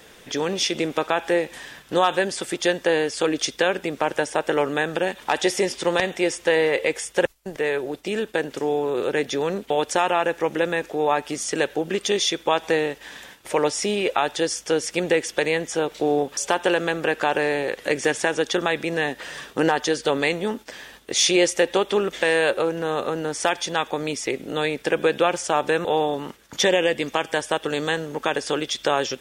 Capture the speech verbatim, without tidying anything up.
Și, din păcate, nu avem suficiente solicitări din partea statelor membre. Acest instrument este extrem de util pentru regiuni. O țară are probleme cu achizițiile publice și poate folosi acest schimb de experiență cu statele membre care exersează cel mai bine în acest domeniu. Și este totul pe, în, în sarcina Comisiei. Noi trebuie doar să avem o cerere din partea statului membru care solicită ajutor.